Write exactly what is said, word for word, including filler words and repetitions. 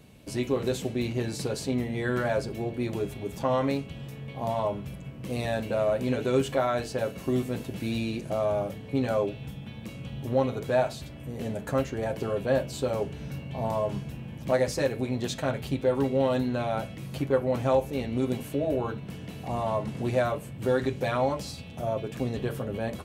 Ziegler, this will be his uh, senior year, as it will be with, with Tommy. Um, and, uh, you know, those guys have proven to be, uh, you know, one of the best in the country at their events. So, um, like I said, if we can just kind of keep everyone, uh, keep everyone healthy and moving forward, um, we have very good balance uh, between the different event